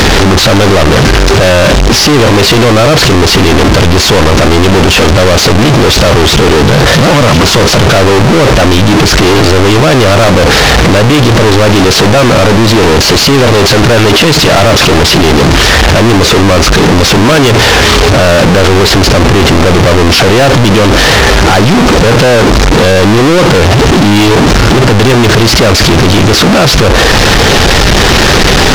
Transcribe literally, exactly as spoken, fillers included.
будет самое главное. Север населен арабским населением традиционно, там я не буду сейчас вдаваться в длительную старую историю, да, шестьсот сороковой год, там египетские завоевания, арабы набеги производили, Судан арабизировался. Северной и центральной части арабским населением, они мусульманские, мусульмане, э, даже в восемьдесят третьем году, по-моему, шариат введен, а юг это э, нилоты и это древнехристианские такие государства.